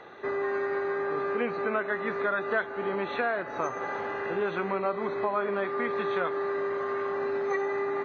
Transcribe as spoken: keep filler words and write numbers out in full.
В принципе, на каких скоростях перемещается. Режем мы на двух с половиной тысячах.